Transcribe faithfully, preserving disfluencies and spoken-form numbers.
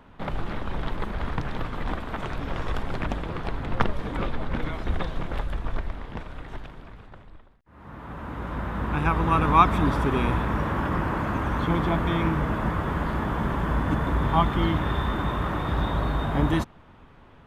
I have a lot of options today. Show jumping, hockey, and this